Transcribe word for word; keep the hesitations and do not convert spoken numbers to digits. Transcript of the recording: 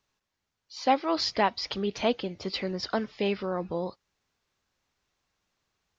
Several steps can be taken to turn this unfavorable.